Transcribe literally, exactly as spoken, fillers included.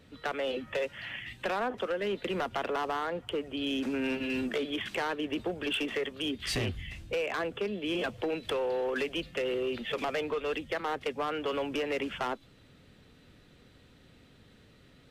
Tra l'altro lei prima parlava anche di mh, degli scavi di pubblici servizi, sì. E anche lì appunto le ditte insomma vengono richiamate quando non viene rifatto